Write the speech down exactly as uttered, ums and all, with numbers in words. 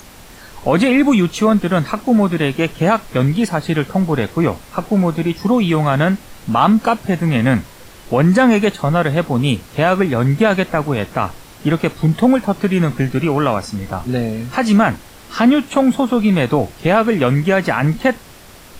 어제 일부 유치원들은 학부모들에게 개학 연기 사실을 통보를 했고요. 학부모들이 주로 이용하는 맘카페 등에는 원장에게 전화를 해보니 개학을 연기하겠다고 했다. 이렇게 분통을 터뜨리는 글들이 올라왔습니다. 네. 하지만 한유총 소속임에도 개학을 연기하지 않겠,